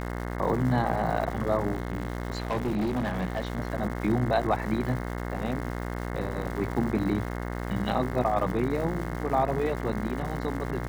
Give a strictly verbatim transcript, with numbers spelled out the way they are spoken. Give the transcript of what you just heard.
فقُلنا أنا بقى وأصحابي ليه ما نعملهاش مثلًا في يوم بقى لوحدينا تمام، آآ ويكون بالليل، نأجر عربية والعربية تودينا ونضبّط